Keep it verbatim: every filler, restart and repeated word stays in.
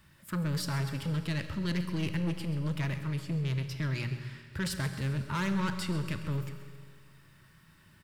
from both sides. We can look at it politically, and we can look at it from a humanitarian perspective. And I want to look at both